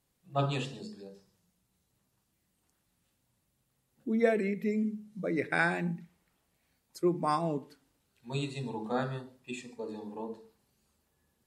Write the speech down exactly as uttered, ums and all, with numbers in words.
на внешний взгляд. We are eating by hand, through mouth. Мы едим руками, пищу кладем в рот.